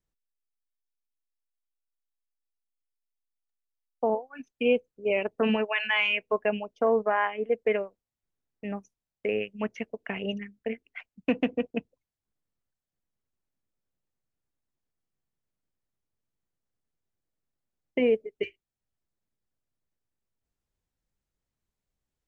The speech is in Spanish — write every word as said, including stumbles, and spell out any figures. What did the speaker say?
Oh, sí es cierto, muy buena época, mucho baile, pero no sé, mucha cocaína, ¿no crees? Sí, sí, sí.